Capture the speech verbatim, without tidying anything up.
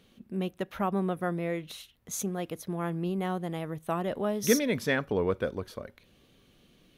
make the problem of our marriage seem like it's more on me now than I ever thought it was. Give me an example of what that looks like.